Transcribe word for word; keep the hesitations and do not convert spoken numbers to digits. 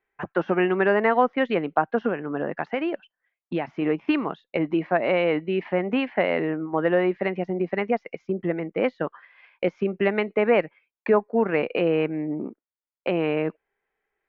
impacto sobre el número de negocios y el impacto sobre el número de caseríos. Y así lo hicimos. El DIF, el DIF en DIF, el modelo de diferencias en diferencias, es simplemente eso. Es simplemente ver qué ocurre eh, eh,